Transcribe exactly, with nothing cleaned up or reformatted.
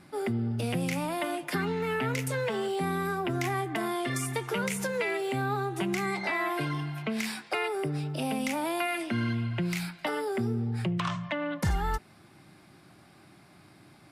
Yeah, come around to me, yeah, we like that. Stay close to me all the night, like, ooh, yeah, yeah, ooh, oh.